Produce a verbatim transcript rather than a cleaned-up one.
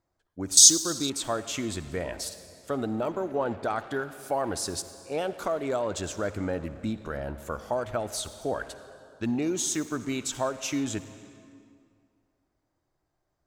With SuperBeets Heart Chews Advanced, from the number one doctor, pharmacist, and cardiologist recommended beet brand for heart health support, the new SuperBeets Heart Chews Advanced